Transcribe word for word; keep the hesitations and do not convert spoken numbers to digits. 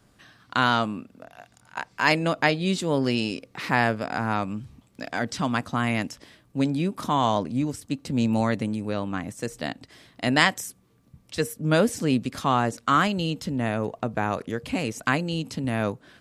Um, I know I usually have um, or tell my clients, when you call, you will speak to me more than you will my assistant. And that's just mostly because I need to know about your case. I need to know